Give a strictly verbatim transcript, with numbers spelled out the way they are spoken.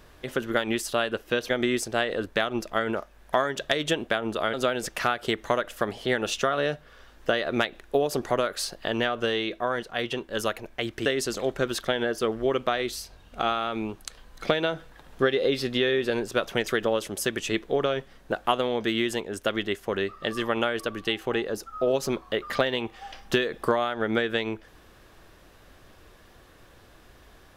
Efforts we're going to use today. The first we're going to be using today is Bowden's own Orange Agent. Bowden's own, Bowden's own is a car care product from here in Australia. They make awesome products, and now the Orange Agent is like an A P. This is an all-purpose cleaner. It's a water-based um, cleaner, really easy to use, and it's about twenty-three dollars from Super Cheap Auto. And the other one we'll be using is W D forty. As everyone knows, W D forty is awesome at cleaning dirt, grime, removing